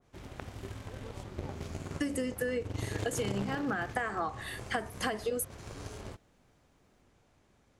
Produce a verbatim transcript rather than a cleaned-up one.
对对对，而且你看马大哦，他他就是